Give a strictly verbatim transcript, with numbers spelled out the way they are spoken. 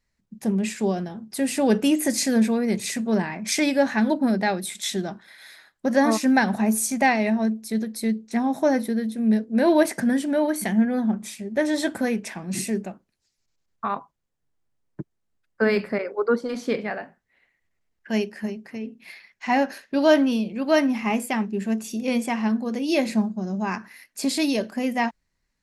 怎么说呢？就是我第一次吃的时候有点吃不来，是一个韩国朋友带我去吃的，我当时满怀期待，然后觉得觉，然后后来觉得就没有没有我可能是没有我想象中的好吃，但是是可以尝试的。好，可以可以，我都先写下来。可以可以可以。还有，如果你如果你还想比如说体验一下韩国的夜生活的话，其实也可以在